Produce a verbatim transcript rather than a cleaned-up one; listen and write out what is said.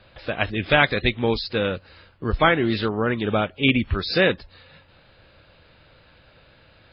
In fact, I think most uh, refineries are running at about eighty percent.